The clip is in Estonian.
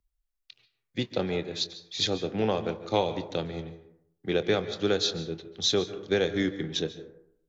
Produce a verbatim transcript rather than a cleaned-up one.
Vitamiinidest sisaldab muna veel K-vitamiini, mille peamised ülesanded on seotud vere hüübimise